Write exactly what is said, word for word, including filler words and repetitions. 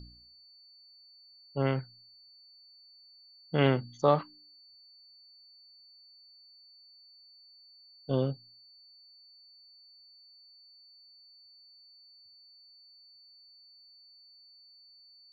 امم. امم، صح. امم.